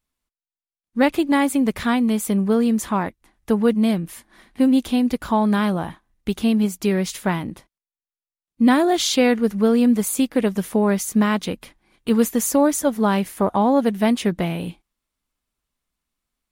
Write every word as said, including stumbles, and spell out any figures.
Recognizing the kindness in William's heart, the wood nymph, whom he came to call Nyla, became his dearest friend. Nyla shared with William the secret of the forest's magic. It was the source of life for all of Adventure Bay.